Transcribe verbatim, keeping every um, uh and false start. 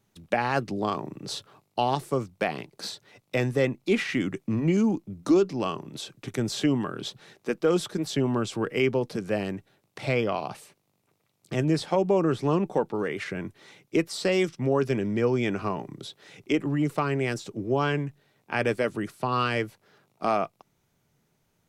bad loans off of banks and then issued new good loans to consumers that those consumers were able to then pay off. And this Homeowners Loan Corporation, it saved more than a million homes. It refinanced one out of every five uh,